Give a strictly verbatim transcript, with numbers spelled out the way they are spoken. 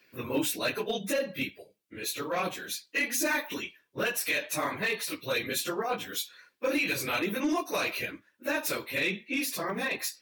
The most likable dead people. Mister Rogers. Exactly! Let's get Tom Hanks to play Mister Rogers. But he does not even look like him. That's okay, he's Tom Hanks.